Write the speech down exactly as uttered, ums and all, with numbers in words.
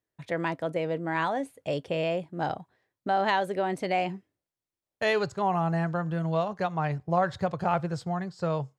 Doctor Michael David Morales, a k a. Mo. Mo, how's it going today? Hey, what's going on, Amber? I'm doing well. Got my large cup of coffee this morning, so